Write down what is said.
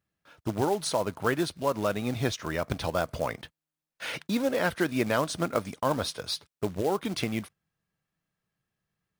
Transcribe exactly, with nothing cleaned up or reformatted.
The world saw the greatest bloodletting in history up until that point. Even after the announcement of the armistice, the war continued